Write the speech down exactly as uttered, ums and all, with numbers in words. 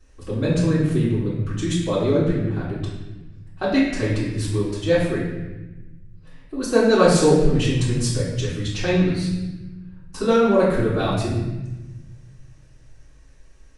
of the mental enfeeblement produced by the opium habit had dictated this will to Geoffrey. It was then that I sought permission to inspect Geoffrey's chambers, to learn what I could about him